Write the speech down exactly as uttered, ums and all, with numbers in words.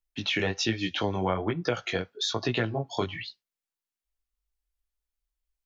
Récapitulatifs du tournoi Winter Cup sont également produits.